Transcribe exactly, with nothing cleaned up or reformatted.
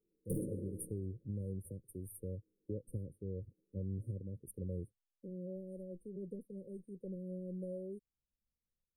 Maybe the two main factors to watch out for and how the market's going to move. Alright, Archie, we'll definitely keep an eye on those.